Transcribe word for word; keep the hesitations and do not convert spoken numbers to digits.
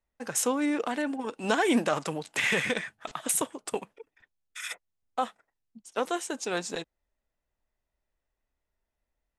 なんかそういうあれもないんだと思って。あ、そうと思って。あ、私たちの時代